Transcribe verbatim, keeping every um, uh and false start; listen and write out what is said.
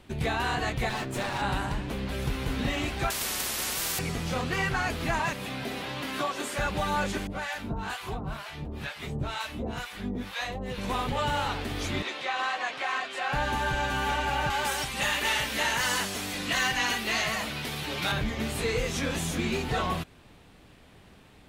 Galacata, l'école, j'en ai ma claque. Quand je serai à moi, je ferai ma loi. La vie sera bien plus belle, crois-moi, je suis le Galacata. Na na na, na na na, pour m'amuser, je suis dans